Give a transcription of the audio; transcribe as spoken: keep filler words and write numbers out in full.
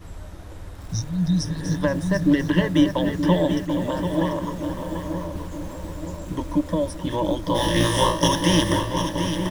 vingt-sept, mais brebis entendent ma voix. Beaucoup pensent qu'ils vont entendre une voix audible.